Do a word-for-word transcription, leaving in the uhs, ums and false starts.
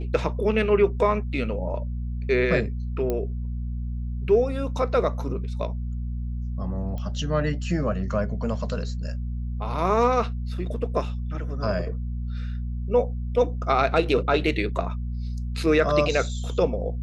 で箱根の旅館っていうのは、えーっはい。と、どういう方が来るんですか？あの、はち割、きゅう割外国の方ですね。ああー、そういうことか。なるほど、なるほど。はい。の、の、あ、相手を、相手というか、通訳あ、的なことも